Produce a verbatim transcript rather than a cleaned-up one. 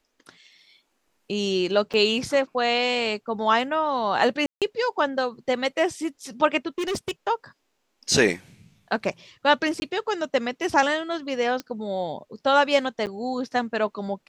Y lo que hice fue como, ay no, al principio cuando te metes, porque tú tienes TikTok. Sí. Ok, al principio cuando te metes salen unos videos como todavía no te gustan, pero como